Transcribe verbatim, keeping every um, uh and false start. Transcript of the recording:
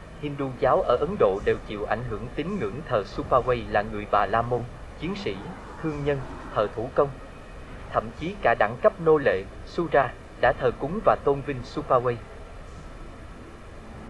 Hindu giáo ở Ấn Độ đều chịu ảnh hưởng tín ngưỡng thờ Supaway là người Bà La Môn, chiến sĩ, thương nhân, thợ thủ công. Thậm chí cả đẳng cấp nô lệ, Sudra, đã thờ cúng và tôn vinh Supaway.